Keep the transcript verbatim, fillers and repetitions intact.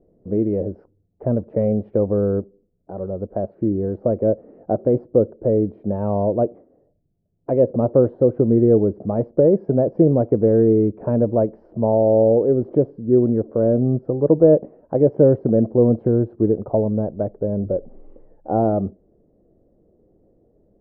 media has kind of changed over, I don't know, the past few years. Like a, a Facebook page now, like, I guess my first social media was MySpace, and that seemed like a very kind of like small, it was just you and your friends a little bit. I guess there are some influencers. We didn't call them that back then, but um,